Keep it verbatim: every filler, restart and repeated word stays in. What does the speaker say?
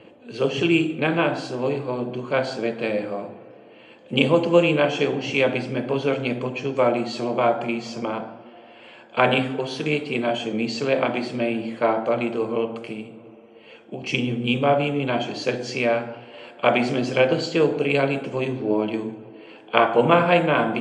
zošli na nás svojho Ducha Svätého. Nech otvorí naše uši, aby sme pozorne počúvali slová písma a nech osvieti naše mysle, aby sme ich chápali do hĺbky. Učiň vnímavými naše srdcia, aby sme s radosťou prijali Tvoju vôľu a pomáhaj nám